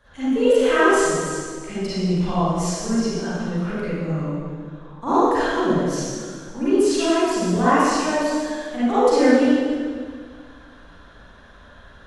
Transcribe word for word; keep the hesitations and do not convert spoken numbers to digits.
And these houses, continued Paul, squinting up in a crooked row, all colors, green stripes and black stripes, and oh dear me,